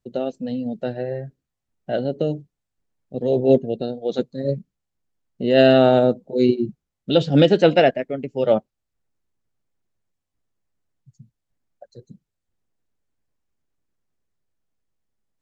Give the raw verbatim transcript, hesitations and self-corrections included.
उदास नहीं होता है, ऐसा तो रोबोट होता हो सकता है, या कोई मतलब हमेशा चलता रहता है ट्वेंटी फोर आवर। अच्छा अच्छा।